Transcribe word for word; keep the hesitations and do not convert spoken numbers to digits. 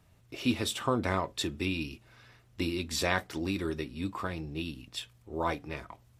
he has turned out to be the exact leader that Ukraine needs right now.